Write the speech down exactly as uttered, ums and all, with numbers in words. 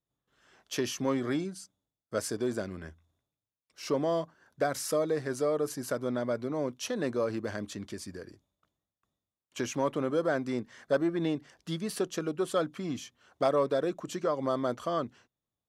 چشمای ریز و صدای زنونه. شما در سال هزار و سیصد و نود و نه چه نگاهی به همچین کسی دارید؟ چشماتون رو ببندین و ببینین دویست و چهل و دو سال پیش برادرای کوچیک آقا محمد خان